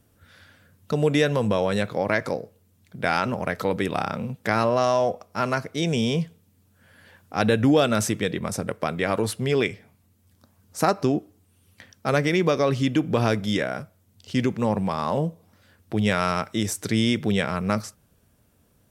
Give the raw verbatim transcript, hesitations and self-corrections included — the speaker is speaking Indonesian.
Kemudian membawanya ke Oracle. Dan Oracle bilang, kalau anak ini ada dua nasibnya di masa depan, dia harus milih. Satu, anak ini bakal hidup bahagia, hidup normal, punya istri, punya anak,